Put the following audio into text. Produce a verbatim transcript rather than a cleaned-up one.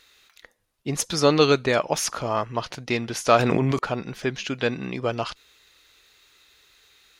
Insbesondere der Oscar machte den bis dahin unbekannten Filmstudenten über Nacht